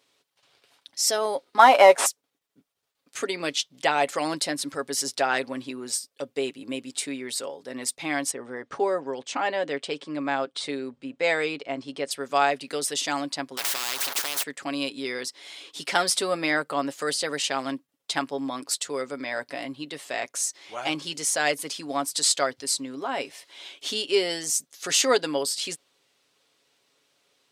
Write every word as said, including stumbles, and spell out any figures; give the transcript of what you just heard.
So my ex pretty much died, for all intents and purposes, died when he was a baby, maybe two years old. And his parents, they were very poor, rural China. They're taking him out to be buried, and he gets revived. He goes to the Shaolin Temple at five. He trains for twenty-eight years. He comes to America on the first ever Shaolin Temple monks tour of America, and he defects. Wow. And he decides that he wants to start this new life. He is, for sure, the most... he's